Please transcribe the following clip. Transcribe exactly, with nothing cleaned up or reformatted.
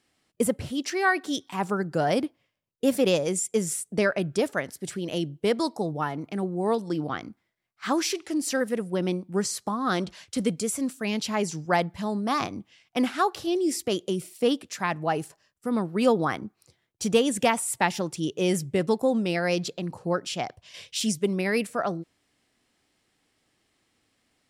Is a patriarchy ever good? If it is, is there a difference between a biblical one and a worldly one? How should conservative women respond to the disenfranchised red pill men? And how can you spate a fake trad wife from a real one? Today's guest specialty is biblical marriage and courtship. She's been married for a